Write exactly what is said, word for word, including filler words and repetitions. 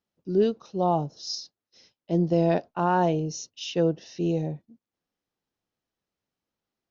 blue cloths, and their eyes showed fear.